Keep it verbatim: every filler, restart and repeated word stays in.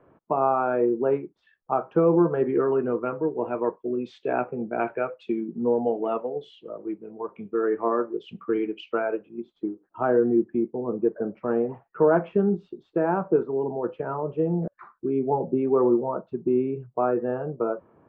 by late October, maybe early November, we'll have our police staffing back up to normal levels. Uh, we've been working very hard with some creative strategies to hire new people and get them trained. Corrections staff is a little more challenging. We won't be where we want to be by then, but